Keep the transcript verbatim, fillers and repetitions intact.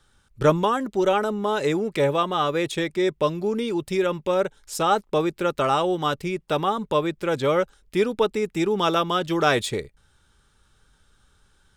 બ્રહ્માંડ પુરાણમમાં એવું કહેવામાં આવે છે કે પંગુની ઉથિરમ પર સાત પવિત્ર તળાવોમાંથી તમામ પવિત્ર જળ તિરુપતિ તિરુમાલામાં જોડાય છે.